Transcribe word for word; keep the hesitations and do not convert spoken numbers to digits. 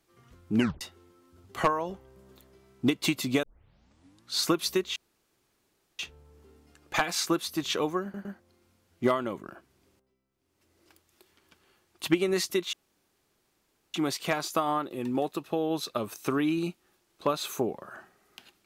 Knit, purl, knit two together, slip stitch, pass slip stitch over, yarn over. To begin this stitch, you must cast on in multiples of three plus four.